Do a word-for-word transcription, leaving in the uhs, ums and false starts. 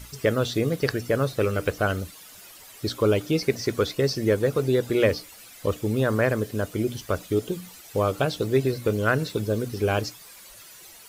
Χριστιανός είμαι και χριστιανός θέλω να πεθάνω. Τις κολακίες και τις υποσχέσεις διαδέχονται οι απειλές, ώσπου μία μέρα με την απειλή του σπαθιού του, ο Αγάς οδήγησε τον Ιωάννη στο τζαμί της Λάρισας